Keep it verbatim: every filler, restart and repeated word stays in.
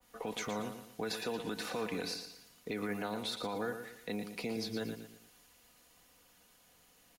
Coltrane was filled with Photius, a renowned scholar and kinsman.